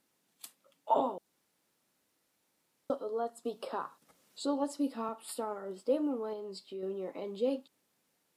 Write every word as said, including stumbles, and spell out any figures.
Oh! So, Let's Be Cop. So Let's Be Cop stars Damon Wayans Junior and Jake